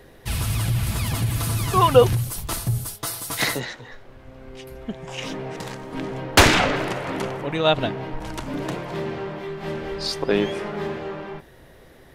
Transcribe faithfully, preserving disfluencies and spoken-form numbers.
Oh no! What are you laughing at? Slave.